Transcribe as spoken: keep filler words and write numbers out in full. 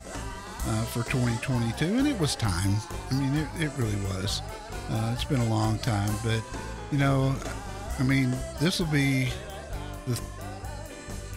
uh, for twenty twenty-two, and it was time. I mean, it, it really was. Uh, it's been a long time, but, you know, I mean, this will be the